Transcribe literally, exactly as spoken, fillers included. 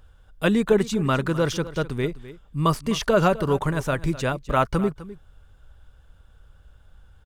अलीकडची मार्गदर्शक तत्त्वे मस्तिष्काघात रोखण्यासाठीच्या प्राथमिक